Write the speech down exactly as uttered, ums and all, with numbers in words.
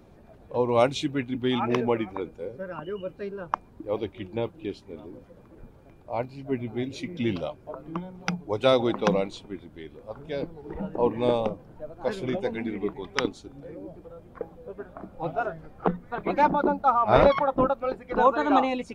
ಅವರು ಆಂಟಿಸಿಪೇಟರಿ ಬೈಲ್ ಮೂವ್ ಮಾಡಿದ್ರಂತೆ, ಯಾವುದೋ ಕಿಡ್ನಾಪ್ ಕೇಸ್ನಲ್ಲಿ ಆಂಟಿಸಿಪೇಟರಿ ಬೈಲ್ ಸಿಕ್ಕಲಿಲ್ಲ, ವಜಾ ಆಗೋಯ್ತು ಅವ್ರ ಆಂಟಿಸಿಪೇಟರಿ ಬೈಲ್. ಅದಕ್ಕೆ ಅವ್ರನ್ನ ಕಸ್ಟಡಿ ತಗೊಂಡಿರ್ಬೇಕು ಅಂತ ಅನ್ಸುತ್ತೆ.